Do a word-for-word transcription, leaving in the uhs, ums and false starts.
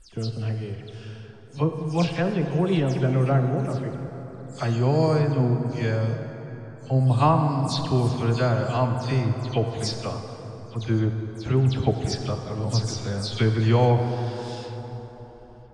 Såna här grejer. Vad, vad känner går det egentligen att rangordna film? Ja, jag är nog... Eh, om han står för det där anti-topplista och du är pro-topplista, eller vad man ska säga, så är väl jag...